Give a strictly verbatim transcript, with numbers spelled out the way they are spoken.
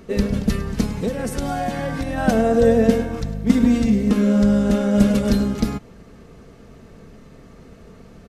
Eres dueña de mi vida.